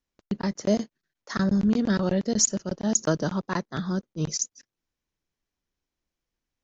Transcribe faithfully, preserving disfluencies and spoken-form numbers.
البته تمامی موارد استفاده از دادهها بدنهاد نیست.